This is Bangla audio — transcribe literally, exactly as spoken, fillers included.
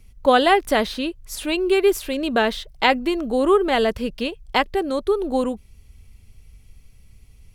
কলার চাষী শ্রীঙ্গেরি শ্রীনিবাস একদিন গরুর মেলা থেকে একটা নতুন গরু